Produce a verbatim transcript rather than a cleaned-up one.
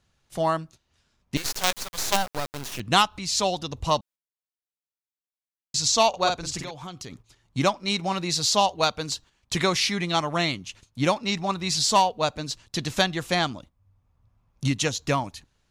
form. These types of assault weapons should not be sold to the public. These assault weapons to go hunting. You don't need one of these assault weapons to go shooting on a range. You don't need one of these assault weapons to defend your family. You just don't.